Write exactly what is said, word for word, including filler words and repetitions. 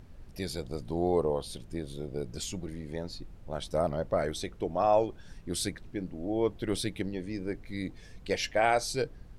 certeza da dor ou a certeza da, da sobrevivência, lá está, não é? Pá, eu sei que estou mal, eu sei que dependo do outro, eu sei que a minha vida que, que é escassa,